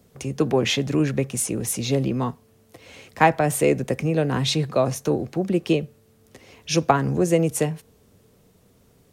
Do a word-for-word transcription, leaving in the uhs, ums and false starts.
do boljše družbe, ki si vsi želimo. Kaj pa se je dotaknilo naših gostov v publiki? Župan Vuzenice